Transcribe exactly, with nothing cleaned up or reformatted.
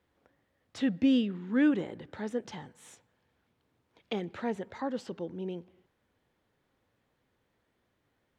To be rooted, present tense, and present participle, meaning